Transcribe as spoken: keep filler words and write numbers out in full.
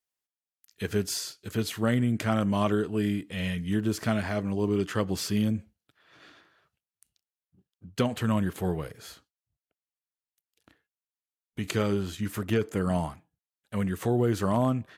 if it's if it's raining kind of moderately and you're just kind of having a little bit of trouble seeing, don't turn on your four ways, because you forget they're on. And when your four ways are on,